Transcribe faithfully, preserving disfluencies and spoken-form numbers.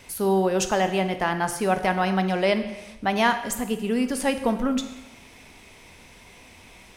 zu Euskal Herrian eta nazioartean oain baino lehen, baina ez dakit iruditu zait konplunts